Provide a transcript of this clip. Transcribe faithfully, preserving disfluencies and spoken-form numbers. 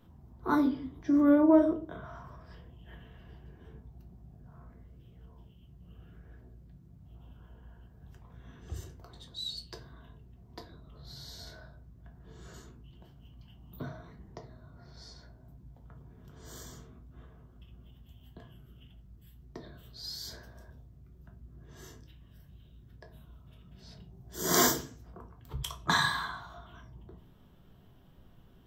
I drew it. Just this. And this. This.